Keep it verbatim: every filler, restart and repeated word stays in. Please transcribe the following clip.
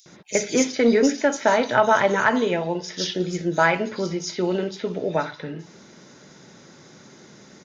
Es ist in jüngster Zeit aber eine Annäherung zwischen diesen beiden Positionen zu beobachten.